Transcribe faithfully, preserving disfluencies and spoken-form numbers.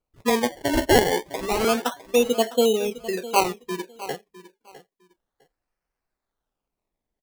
Mae'n ysyn y byd yn melyn bosib gyda pryd yn y cefn sy'n